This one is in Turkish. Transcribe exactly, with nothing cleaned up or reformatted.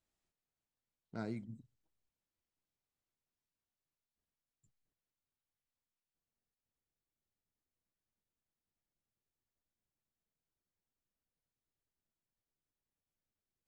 Ha, iyi.